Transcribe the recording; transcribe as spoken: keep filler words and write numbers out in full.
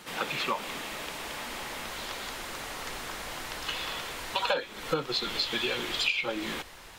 happy flop. Okay, the purpose of this video is to show you